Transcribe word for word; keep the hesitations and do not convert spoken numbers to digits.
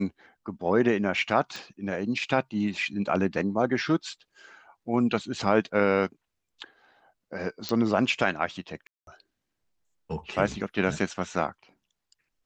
Gebäude in der Stadt, in der Innenstadt, die sind alle denkmalgeschützt. Und das ist halt äh, äh, so eine Sandsteinarchitektur. Ich weiß Okay. nicht, ob dir das Ja. jetzt was sagt.